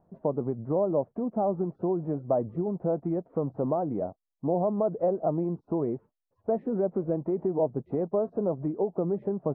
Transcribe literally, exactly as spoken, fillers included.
for the withdrawal of two thousand soldiers by June thirtieth from Somalia, Mohammed El Amin Soif, Special Representative of the Chairperson of the O Commission for